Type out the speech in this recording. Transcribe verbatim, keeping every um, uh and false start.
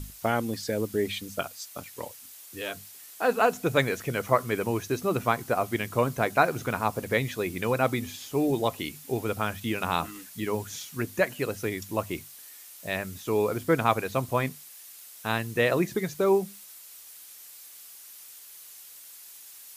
family celebrations, that's that's rotten. Yeah. That's the thing that's kind of hurt me the most. It's not the fact that I've been in contact. That was going to happen eventually, you know, and I've been so lucky over the past year and a half, mm. you know, ridiculously lucky. Um, so it was bound to happen at some point. And uh, at least we can still